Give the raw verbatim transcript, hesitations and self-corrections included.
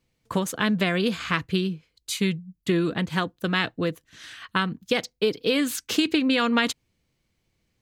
Of course, I'm very happy to do and help them out with. Um, yet it is keeping me on my